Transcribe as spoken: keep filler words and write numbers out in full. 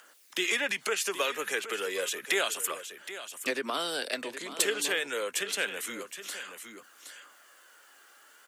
Det er et af de bedste valgplakatspillere, jeg har set. Det er også flot. Ja, det er meget androgynt. Tiltagende, tiltagende fyr.